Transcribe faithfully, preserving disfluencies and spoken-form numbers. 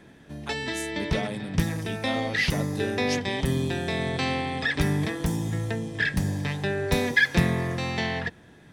Angst mit deinem Kriegerschattenspiel.